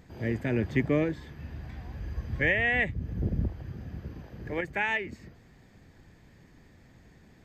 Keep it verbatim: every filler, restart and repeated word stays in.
Ahí están los chicos. ¡Eh! ¿Cómo estáis?